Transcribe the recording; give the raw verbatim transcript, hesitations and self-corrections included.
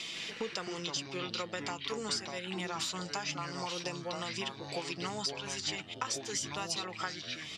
Hută, municipiul Drobeta Turnu Severin era fruntaș la numărul de îmbolnăviri cu COVID nouăsprezece, astăzi situația localității